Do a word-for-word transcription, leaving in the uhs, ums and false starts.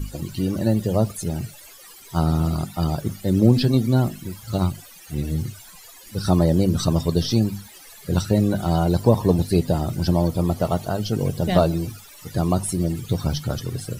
כי אם אין אינטראקציה, האמון שנבנה נקרא בכמה ימים, בכמה חודשים, ולכן הלקוח לא מוציא את, כמו שאמרנו, את המטרת על שלו, את ה-value, את המקסימום בתוך ההשקעה שלו בסדר.